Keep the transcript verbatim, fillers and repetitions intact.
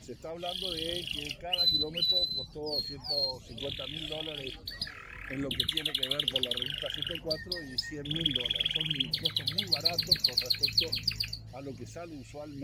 Se está hablando de que cada kilómetro costó ciento cincuenta mil dólares en lo que tiene que ver por la ruta ciento cuatro y cien mil dólares. Son costos muy baratos con respecto a lo que sale usualmente.